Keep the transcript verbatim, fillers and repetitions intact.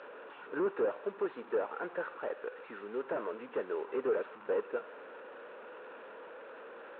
L'auteur, compositeur, interprète, qui joue notamment du piano et de la trompette,